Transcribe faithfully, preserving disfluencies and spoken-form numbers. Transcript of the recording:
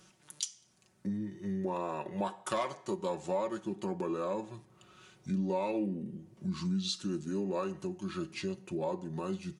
uma, uma carta da vara que eu trabalhava, e lá o, o juiz escreveu lá então que eu já tinha atuado em mais de